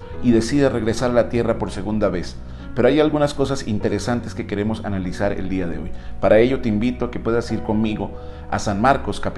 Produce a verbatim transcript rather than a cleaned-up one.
y decide regresar a la Tierra por segunda vez. Pero hay algunas cosas interesantes que queremos analizar el día de hoy. Para ello te invito a que puedas ir conmigo a San Marcos capítulo